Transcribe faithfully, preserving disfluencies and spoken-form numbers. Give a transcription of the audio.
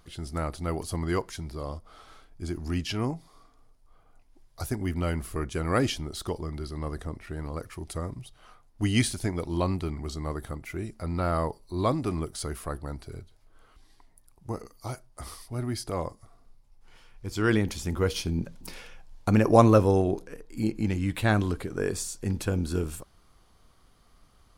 now to know what some of the options are. Is it regional? I think we've known for a generation that Scotland is another country in electoral terms. We used to think that London was another country, and now London looks so fragmented. Where, I, where do we start? It's a really interesting question. I mean, at one level, you, you know, you can look at this in terms of